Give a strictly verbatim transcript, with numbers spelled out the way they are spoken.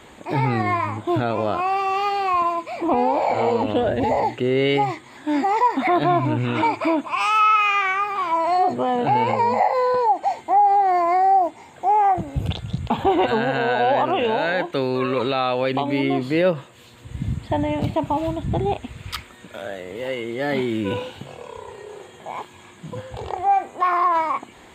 Hawa. Oh, okay. Ay, tulog laway ni Bibi. Sana yung isang pamunas dali. Ay, ay, ay.